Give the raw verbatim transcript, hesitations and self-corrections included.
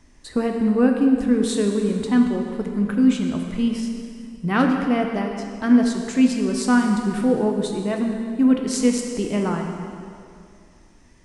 who had been working through Sir William Temple for the conclusion of peace, now declared that, unless a treaty was signed before August eleventh, he would assist the ally.